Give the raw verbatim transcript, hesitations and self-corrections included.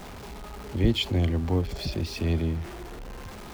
вечная любовь все серии